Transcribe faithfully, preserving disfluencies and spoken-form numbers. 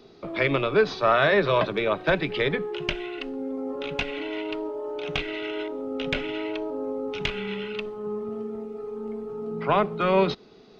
A payment of this size ought to be authenticated. Pronto.